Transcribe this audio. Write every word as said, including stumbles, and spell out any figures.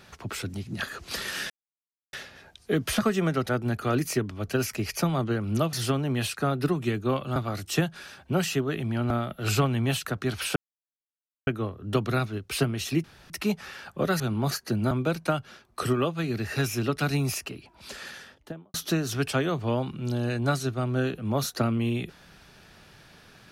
w poprzednich dniach. Przechodzimy do radnych Koalicji Obywatelskiej. Chcą, aby nos żony Mieszka drugiego na Warcie nosiły imiona żony Mieszka pierwszego, Dobrawy Przemyślitki oraz mosty Namberta Królowej Rychezy Lotaryńskiej. Te mosty zwyczajowo nazywamy mostami